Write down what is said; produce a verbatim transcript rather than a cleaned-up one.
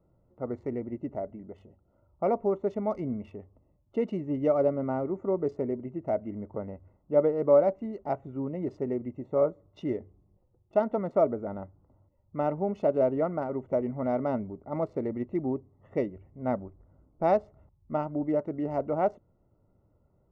تا به سلبریتی تبدیل بشه. حالا پرسش ما این میشه: چه چیزی یه آدم معروف رو به سلبریتی تبدیل میکنه؟ یا به عبارتی افزونه سلبریتی ساز چیه؟ چند تا مثال بزنم. مرحوم شجریان معروف ترین هنرمند بود، اما سلبریتی بود؟ خیر، نبود. پس محبوبیت بی حد و حصر